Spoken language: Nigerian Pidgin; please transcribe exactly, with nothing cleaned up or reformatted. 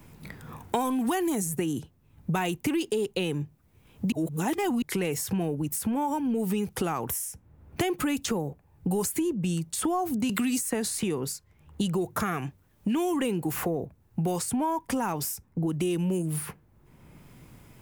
On Wednesday, by three a.m, the weather will clear small with small moving clouds. Temperature go still be twelve degrees Celsius. E go calm, no rain go fall, but small clouds go dey move.